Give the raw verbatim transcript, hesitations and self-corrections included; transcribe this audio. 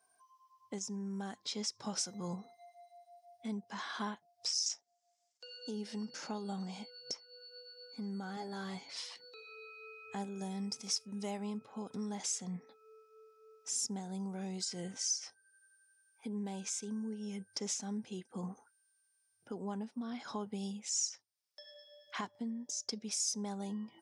as much as possible, and perhaps even prolong it. In my life, I learned this very important lesson. Smelling roses. It may seem weird to some people, but one of my hobbies happens to be smelling